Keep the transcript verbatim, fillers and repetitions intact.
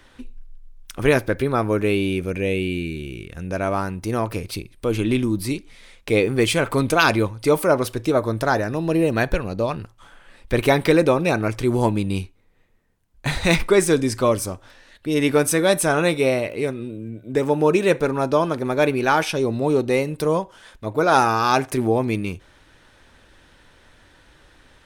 Prima, aspetta, prima vorrei, vorrei andare avanti. No, ok, sì. Poi c'è l'Iluzzi, che invece al contrario ti offre la prospettiva contraria: non morirei mai per una donna, perché anche le donne hanno altri uomini. Questo è il discorso. Quindi di conseguenza non è che io devo morire per una donna che magari mi lascia, io muoio dentro, ma quella ha altri uomini.